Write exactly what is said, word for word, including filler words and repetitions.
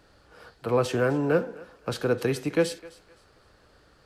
relacionant-ne les característiques